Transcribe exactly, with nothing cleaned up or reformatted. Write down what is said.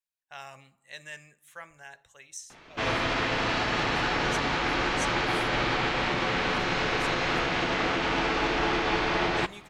Um, and then from that place, then you